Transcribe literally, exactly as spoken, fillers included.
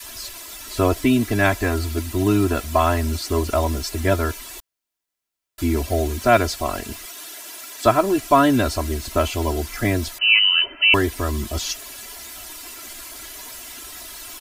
So a theme can act as the glue that binds those elements together, feel whole and satisfying. So how do we find that something special that will transport from a